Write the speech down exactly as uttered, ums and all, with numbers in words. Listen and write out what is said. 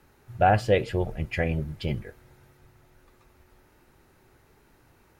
Bisexual and transgender.